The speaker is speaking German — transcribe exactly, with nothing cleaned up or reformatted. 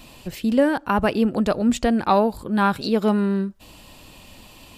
für viele, aber eben unter Umständen auch nach ihrem